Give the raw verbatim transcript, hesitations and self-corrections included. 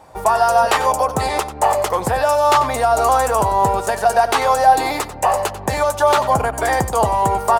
Fala la digo por ti, con celo mi adoro, sexo de aquí o de allí, digo yo con respeto.